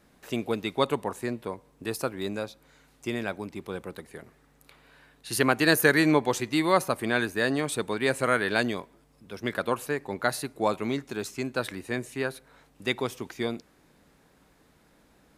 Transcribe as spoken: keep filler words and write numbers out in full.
cincuenta y cuatro por ciento de estas viviendas tienen algún tipo de protección. Si se mantiene este ritmo positivo hasta finales de año, se podría cerrar el año dos mil catorce con casi cuatro mil trescientas licencias de construcción